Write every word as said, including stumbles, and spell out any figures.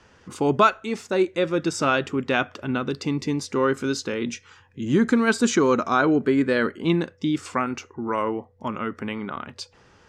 before. But if they ever decide to adapt another Tintin story for the stage, you can rest assured I will be there in the front row on opening night.